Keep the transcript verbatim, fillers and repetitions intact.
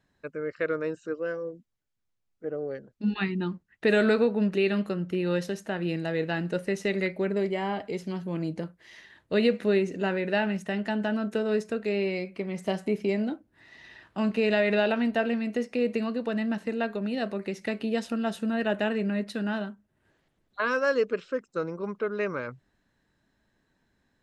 Ya te dejaron encerrado, pero bueno. Bueno, pero luego cumplieron contigo, eso está bien, la verdad. Entonces el recuerdo ya es más bonito. Oye, pues la verdad me está encantando todo esto que, que me estás diciendo. Aunque la verdad, lamentablemente, es que tengo que ponerme a hacer la comida, porque es que aquí ya son las una de la tarde y no he hecho nada. Ah, dale, perfecto, ningún problema.